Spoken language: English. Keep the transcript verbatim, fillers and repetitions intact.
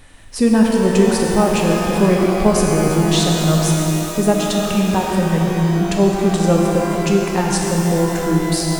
Soon after the Duke's departure, before he could possibly have reached Semnops, his adjutant came back from him and told Kutuzov that the Duke asked for more troops.